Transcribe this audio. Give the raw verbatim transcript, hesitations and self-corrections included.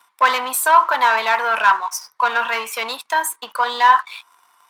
Polemizó con Abelardo Ramos, con los revisionistas y con la